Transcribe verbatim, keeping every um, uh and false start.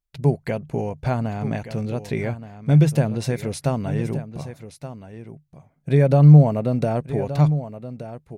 bokad på Pan Am etthundratre men bestämde sig för att stanna i Europa. Redan månaden därpå, tapp-